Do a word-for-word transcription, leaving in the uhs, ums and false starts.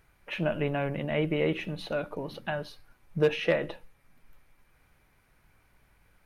affectionately known in aviation circles as "The Shed".